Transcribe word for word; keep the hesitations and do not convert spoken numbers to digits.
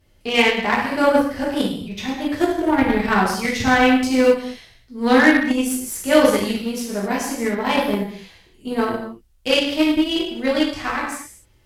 And that could go with cooking. You're trying to cook more in your house. You're trying to learn these skills that you can use for the rest of your life. And, you know, it can be really tax